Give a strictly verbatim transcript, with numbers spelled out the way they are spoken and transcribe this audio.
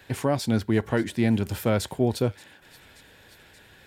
For us, and as we approach the end of the first quarter,